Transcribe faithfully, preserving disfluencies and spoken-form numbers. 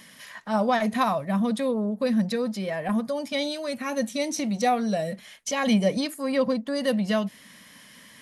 啊、外套，然后就会很纠结。然后冬天因为它的天气比较冷，家里的衣服又会堆的比较